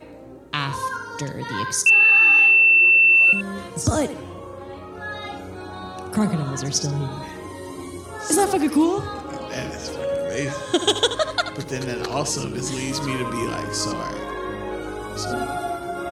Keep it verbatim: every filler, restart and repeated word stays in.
after the ex- But crocodiles are still here. Isn't that fucking cool? That is fucking amazing. But then that also just leads me to be like, sorry. So